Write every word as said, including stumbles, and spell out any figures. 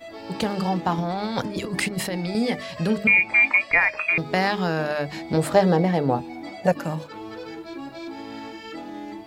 Aucun grand-parent, ni aucune famille. Donc, mon père, euh, mon frère, ma mère et moi. D'accord.